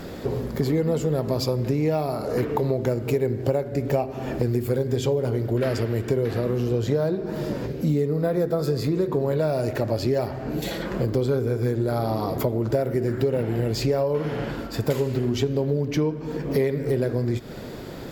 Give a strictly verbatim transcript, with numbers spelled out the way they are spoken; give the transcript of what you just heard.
Que si bien no es una pasantía, es como que adquieren práctica en diferentes obras vinculadas al Ministerio de Desarrollo Social y en un área tan sensible como es la discapacidad. Entonces, desde la Facultad de Arquitectura de la Universidad O R se está contribuyendo mucho en, en la condición